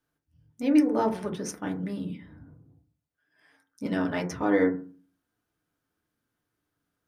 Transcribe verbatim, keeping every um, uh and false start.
Maybe love will just find me, you know, and I taught her